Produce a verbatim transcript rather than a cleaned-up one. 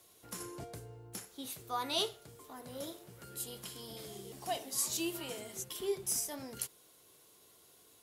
He's funny. Funny. Cheeky. Quite mischievous. Cute some.